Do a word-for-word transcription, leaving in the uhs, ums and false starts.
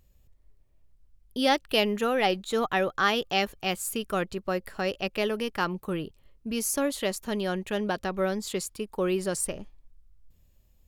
ইয়াত কেন্দ্ৰ, ৰাজ্য আৰু আই এফ এছ চি কৰ্তৃপক্ষই একেলগে কাম কৰি বিশ্বৰ শ্ৰেষ্ঠ নিয়ন্ত্ৰণ বাতাবৰণ সৃষ্টি কৰিযছে।